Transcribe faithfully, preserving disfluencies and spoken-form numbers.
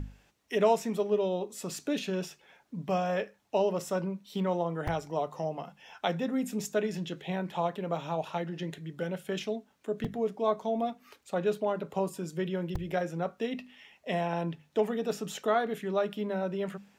It all seems a little suspicious, but all of a sudden, he no longer has glaucoma. I did read some studies in Japan talking about how hydrogen could be beneficial for people with glaucoma. So I just wanted to post this video and give you guys an update. And don't forget to subscribe if you're liking uh, the information.